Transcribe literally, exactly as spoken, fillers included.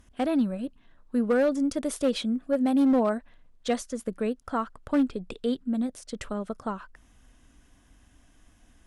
At any rate, we whirled into the station with many more, just as the great clock pointed to eight minutes to twelve o'clock.